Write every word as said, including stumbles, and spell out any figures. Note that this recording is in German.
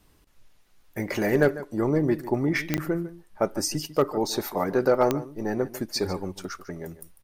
Ein kleiner Junge mit Gummistiefeln hatte sichtbar große Freude daran, in einer Pfütze herumzuspringen.